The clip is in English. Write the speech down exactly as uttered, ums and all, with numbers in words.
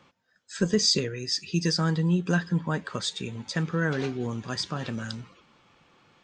For this series, he designed a new black-and-white costume temporarily worn by Spider-Man.